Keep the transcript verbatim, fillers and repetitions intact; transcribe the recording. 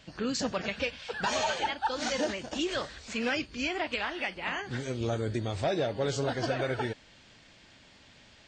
Incluso, porque es que vamos a quedar todo derretido. Si no hay piedra que valga ya. La retima falla. ¿Cuáles son las que se han derretido?